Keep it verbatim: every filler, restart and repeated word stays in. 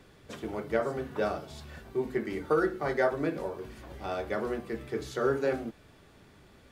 And what government does, who could be hurt by government, or uh, government could, could serve them